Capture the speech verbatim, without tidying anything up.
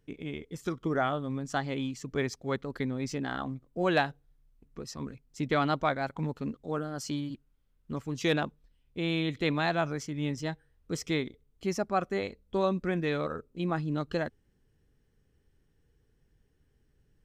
eh, estructurado, un mensaje ahí súper escueto que no dice nada, un hola, pues hombre, si te van a pagar como que un hola así no funciona. Eh, el tema de la resiliencia, pues que, que esa parte todo emprendedor imagino que la